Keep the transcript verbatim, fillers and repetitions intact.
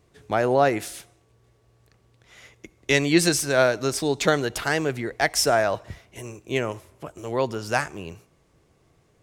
my life. And uses uh, this little term, the time of your exile. And, you know, what in the world does that mean?